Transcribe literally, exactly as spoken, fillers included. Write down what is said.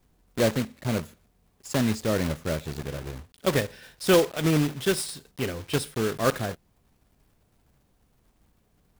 Yeah, I think kind of semi-starting afresh is a good idea. Okay, so, I mean, just, you know, just for archive